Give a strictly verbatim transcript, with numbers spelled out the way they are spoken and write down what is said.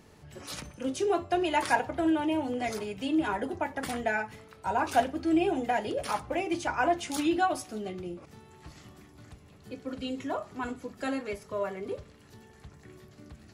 రుచి మొత్తం ఇలా కలపటంలోనే ఉందండి. దీన్ని అడుగు పట్టకుండా అలా కలుపుతూనే ఉండాలి, అప్పుడే ఇది చాలా చూయిగా వస్తుందండి. ఇప్పుడు దీంట్లో మనం ఫుడ్ కలర్ వేసుకోవాలండి.